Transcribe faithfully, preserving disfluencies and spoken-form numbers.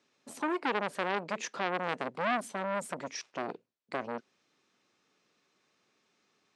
Sana göre mesela güç kavramı nedir? Bir insan nasıl güçlü görünür?